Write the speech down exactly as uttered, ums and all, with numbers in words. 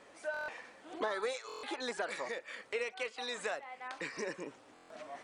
So, my way, catch lizard for. It a catch lizard.